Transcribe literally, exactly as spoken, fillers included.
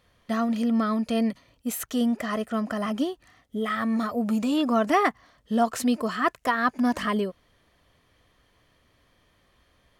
Downhill mountain skiing कार्यक्रमका लागि लाममा उभिँदै गर्दा लक्ष्मीको हात काँप्न थाल्यो।